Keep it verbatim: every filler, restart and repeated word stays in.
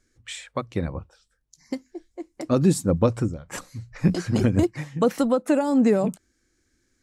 Bak gene batırdı. Adı üstünde batı zaten. Batı batıran diyor.